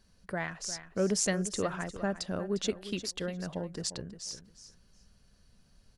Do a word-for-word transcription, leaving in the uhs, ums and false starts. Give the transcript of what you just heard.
Grass. Road ascends to a high plateau, which it keeps during the whole distance.